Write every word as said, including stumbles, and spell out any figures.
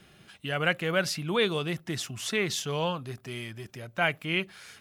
Y habrá que ver si luego de este suceso, de este, de este ataque,